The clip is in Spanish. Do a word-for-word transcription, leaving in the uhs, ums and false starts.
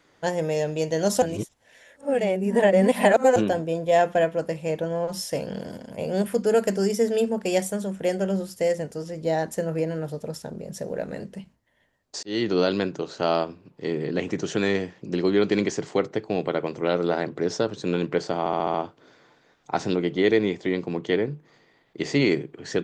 más de medio ambiente, no solo ni por editar en el pero Mm. también ya para protegernos en, en un futuro que tú dices mismo que ya están sufriendo los de ustedes, entonces ya se nos vienen nosotros también, seguramente. Sí, totalmente. O sea, eh, las instituciones del gobierno tienen que ser fuertes como para controlar las empresas, pues si no las empresas hacen lo que quieren y destruyen como quieren. Y sí,